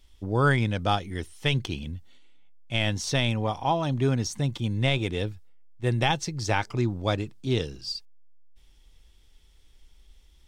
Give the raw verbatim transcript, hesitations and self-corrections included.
worrying about your thinking and saying, well, all I'm doing is thinking negative, then that's exactly what it is.